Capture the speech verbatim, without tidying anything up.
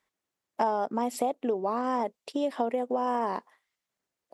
เอ่อ mindset หรือว่าที่เขาเรียกว่า